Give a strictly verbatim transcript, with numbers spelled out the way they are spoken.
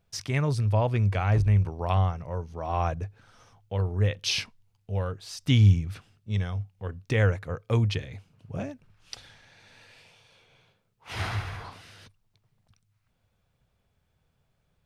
scandals involving guys named Ron or Rod or Rich or Steve, you know, or Derek or O J. What?